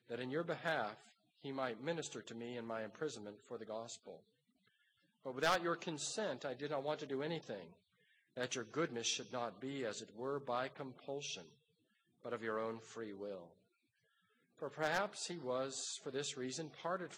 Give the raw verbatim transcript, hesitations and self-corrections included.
that in your behalf he might minister to me in my imprisonment for the gospel. But without your consent I did not want to do anything, that your goodness should not be, as it were, by compulsion, but of your own free will. For perhaps he was, for this reason, parted